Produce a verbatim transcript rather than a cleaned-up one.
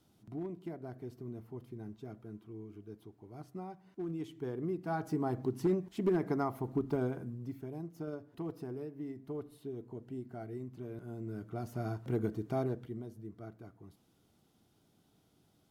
bun, chiar dacă este un efort financiar pentru județul Covasna. Unii își permit, alții mai puțin și bine că n-a făcut diferență. Toți elevii, toți copiii care intră în clasa pregătitoare primesc din partea Consiliului.